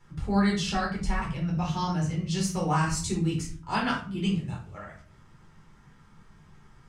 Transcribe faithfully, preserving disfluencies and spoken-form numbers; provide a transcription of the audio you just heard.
reported shark attack in the Bahamas in just the last two weeks. I'm not getting to that blurry.